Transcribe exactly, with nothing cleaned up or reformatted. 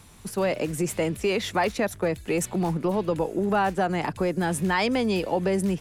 svojej existencie. Švajčiarsko je v prieskumoch dlhodobo uvádzané ako jedna z najmenej obéznych